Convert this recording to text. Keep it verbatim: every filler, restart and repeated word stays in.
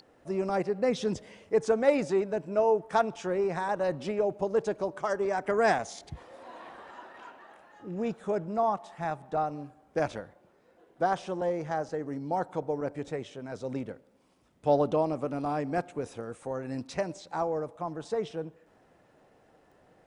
the United Nations. It's amazing that no country had a geopolitical cardiac arrest. We could not have done better. Bachelet has a remarkable reputation as a leader. Paula Donovan and I met with her for an intense hour of conversation